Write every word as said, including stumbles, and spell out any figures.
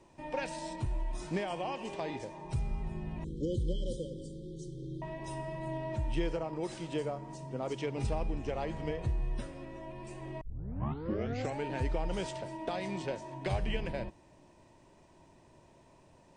press ने आवाज उठाई है, ये जरा नोट कीजिएगा जनाब चेयरमैन साहब, उन जराइद में शामिल हैं, इकोनॉमिस्ट है, टाइम्स है, गार्डियन है,